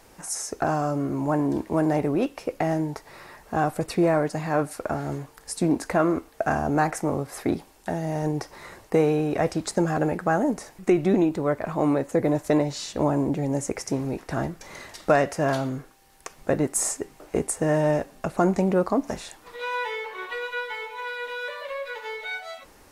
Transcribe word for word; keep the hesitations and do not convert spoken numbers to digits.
Um, one, one night a week, and uh, for three hours I have um, students come, a uh, maximum of three, and they, I teach them how to make violins. They do need to work at home if they're going to finish one during the sixteen week time, but, um, but it's, it's a, a fun thing to accomplish.